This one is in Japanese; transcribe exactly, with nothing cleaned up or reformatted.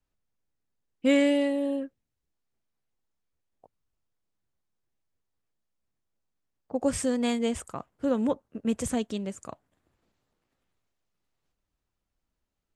へえ、ここ数年ですか？それとも、もめっちゃ最近ですか？